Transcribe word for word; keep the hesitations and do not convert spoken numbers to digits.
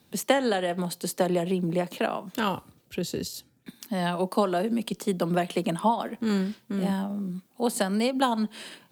beställare måste ställa rimliga krav. Ja, precis. Och kolla hur mycket tid de verkligen har. Mm, mm. Och sen ibland